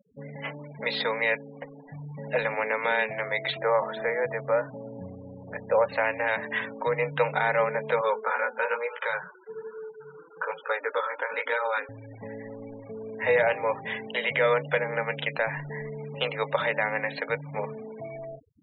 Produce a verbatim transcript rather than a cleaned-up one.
Misungit, alam mo naman na may gusto ako sa'yo, di ba? Gusto ko sana kunin tong araw na to para tanungin ka kung pwede ba kitang ligawan. Hayaan mo, liligawan pa lang naman kita. Hindi ko pa kailangan ng sagot mo.